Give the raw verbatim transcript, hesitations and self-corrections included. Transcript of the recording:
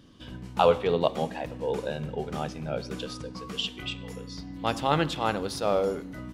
I would feel a lot more capable in organising those logistics and distribution orders. My time in China was so